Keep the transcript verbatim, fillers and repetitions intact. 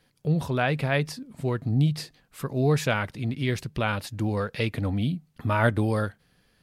Ongelijkheid wordt niet veroorzaakt in de eerste plaats door economie, maar door